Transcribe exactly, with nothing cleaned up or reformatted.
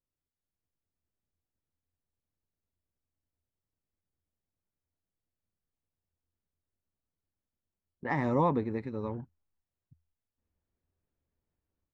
لا، هي رعب كده كده طبعا.